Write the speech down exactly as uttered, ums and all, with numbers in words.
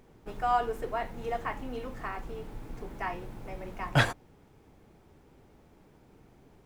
นี่ก็รู้สึกว่าดีแล้วค่ะที่มีลูกค้าที่ถูกใจในบริการ